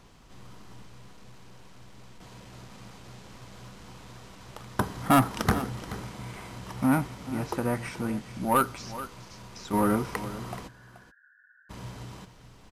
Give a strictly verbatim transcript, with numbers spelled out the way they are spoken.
Huh. Well, I guess it actually works. Sort of.